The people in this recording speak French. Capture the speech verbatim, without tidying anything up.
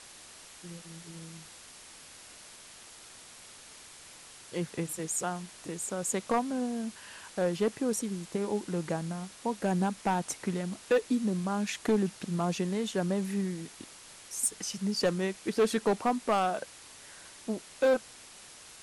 Mhm. Et, et c'est ça, c'est ça. C'est comme euh, euh, j'ai pu aussi visiter au- le Ghana. Au Ghana particulièrement, eux, ils ne mangent que le piment. Je n'ai jamais vu, je n'ai jamais, je, je comprends pas. Ou eux